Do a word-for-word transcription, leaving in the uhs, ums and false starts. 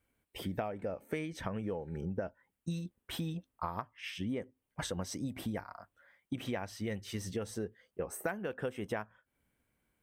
提到一个非常有名的 E P R 实验。什么是 E P R？ E P R 实验其实就是有三个科学家